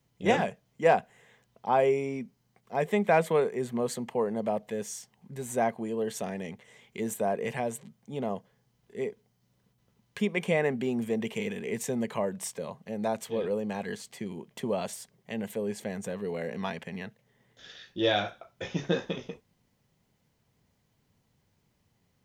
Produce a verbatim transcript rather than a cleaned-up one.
Yeah, know? yeah. I I think that's what is most important about this, this Zach Wheeler signing, is that it has, you know, it, Pete Mackanin being vindicated. It's in the cards still, and that's what yeah. really matters to to us and the Phillies fans everywhere, in my opinion. Yeah.